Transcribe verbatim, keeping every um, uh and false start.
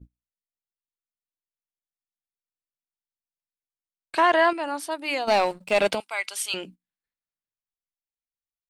Caramba, eu não sabia, Léo, que era tão perto assim.